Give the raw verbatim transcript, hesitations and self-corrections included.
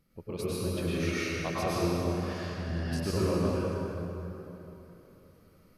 Po prostu będziesz absolutnie zdrowy.